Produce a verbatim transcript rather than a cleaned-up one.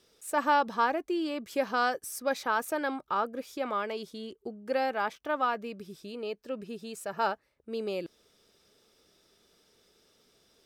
सः भारतीयेभ्यः स्वशासनम् आगृह्यमाणैः उग्र राष्ट्रवादिभिः नेतृभिः सह मिमेल।